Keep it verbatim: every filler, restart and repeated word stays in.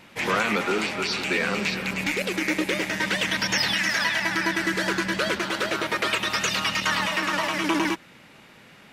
Parameters, this is the answer.